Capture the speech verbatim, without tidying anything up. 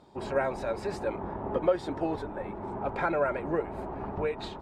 surround sound system, but most importantly, a panoramic roof, which